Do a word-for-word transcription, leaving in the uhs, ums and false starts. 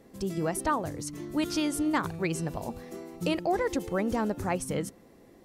fifty U S dollars, which is not reasonable. In order to bring down the prices,